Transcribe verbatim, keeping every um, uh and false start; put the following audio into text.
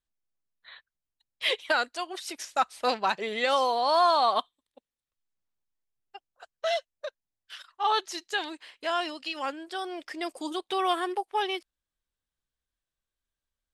야, 조금씩 싸서 말려. 아, 진짜. 뭐- 야, 여기 완전 그냥 고속도로 한복판이